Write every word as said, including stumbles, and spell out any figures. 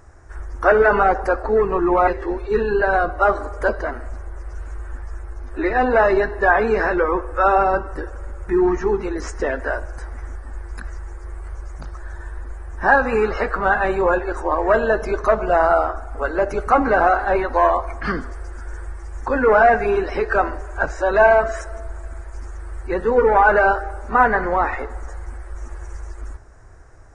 قلما تكون الولاية إلا بغتة لئلا يدعيها العباد بوجود الاستعداد. هذه الحكمة أيها الإخوة والتي قبلها والتي قبلها أيضا كل هذه الحكم الثلاث يدور على معنى واحد: